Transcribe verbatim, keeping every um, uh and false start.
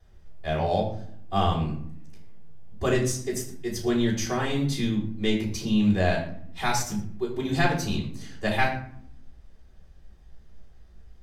at all. Um, but it's it's it's when you're trying to make a team that has to, when you have a team that has